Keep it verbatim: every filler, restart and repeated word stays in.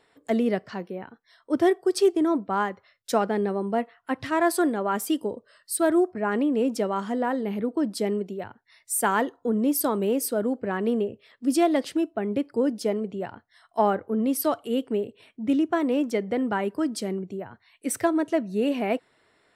अली रखा गया। उधर कुछ ही दिनों बाद चौदह नवंबर अठारह सौ नवासी को स्वरूप रानी ने जवाहरलाल नेहरू को जन्म दिया। साल उन्नीस सौ में स्वरूप रानी ने विजयलक्ष्मी पंडित को जन्म दिया और उन्नीस सौ एक में दिलीपा ने जद्दन बाई को जन्म दिया। इसका मतलब ये है